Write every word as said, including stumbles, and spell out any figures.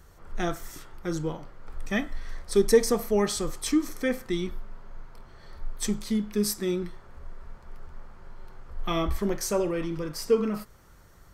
F as well. Okay, so it takes a force of two hundred fifty to keep this thing um, from accelerating, but it's still gonna